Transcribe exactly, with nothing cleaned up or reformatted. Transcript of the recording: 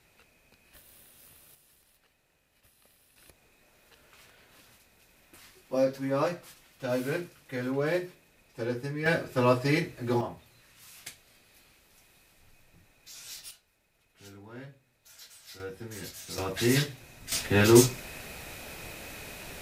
طيبت وياي تايبن كيلوين ثلاثمية وثلاثين جرام. كيلوين ثلاثمية وثلاثين كيلو